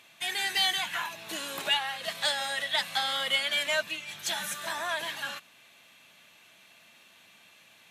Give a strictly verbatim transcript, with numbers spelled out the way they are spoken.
just fine.